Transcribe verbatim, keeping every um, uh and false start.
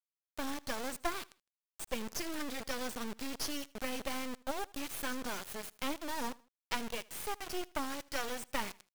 five dollars back. Spend two hundred dollars on Gucci, Ray-Ban, or gift sunglasses and more and get seventy-five dollars back.